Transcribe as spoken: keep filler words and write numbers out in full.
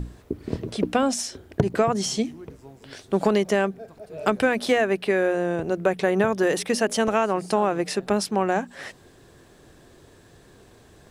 qui pince les cordes ici. Donc on était un, un peu inquiet avec euh, notre backliner de est-ce que ça tiendra dans le temps avec ce pincement-là.